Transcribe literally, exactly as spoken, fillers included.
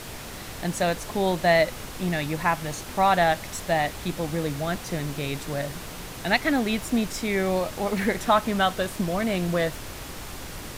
And so it's cool that, you know, you have this product that people really want to engage with. And that kind of leads me to what we were talking about this morning with